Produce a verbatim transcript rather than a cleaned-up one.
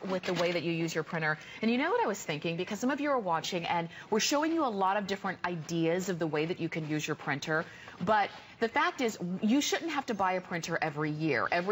with the way that you use your printer. And you know what I was thinking, because some of you are watching and we're showing you a lot of different ideas of the way that you can use your printer, but the fact is you shouldn't have to buy a printer every year. Every